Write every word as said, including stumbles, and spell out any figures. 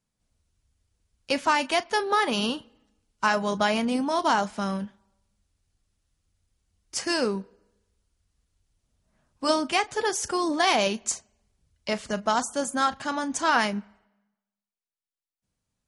If I get the money, I will buy a new mobile phone. Two. We'll get to the school late if the bus does not come on time.